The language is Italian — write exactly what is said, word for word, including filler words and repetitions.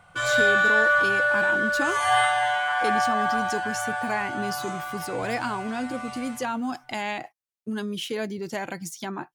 cedro e arancia, e diciamo utilizzo queste tre nel suo diffusore. Ah, un altro che utilizziamo è una miscela di doTERRA che si chiama